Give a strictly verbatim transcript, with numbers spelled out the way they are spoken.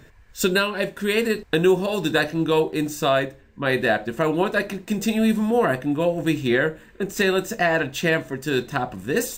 So now I've created a new holder that can go inside my adapter. If I want, I can continue even more. I can go over here and say, let's add a chamfer to the top of this.